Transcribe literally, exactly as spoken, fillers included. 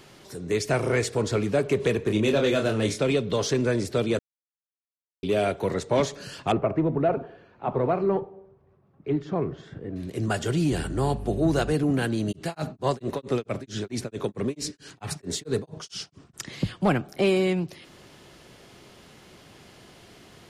d'esta responsabilitat que per primera vegada en la història, dos-cents anys d'història, li ha correspost al Partit Popular aprovar-lo ells sols, en, en majoria. No ha pogut haver unanimitat, vot en contra del Partit Socialista, de Compromís, abstenció de Vox. Bueno, eh...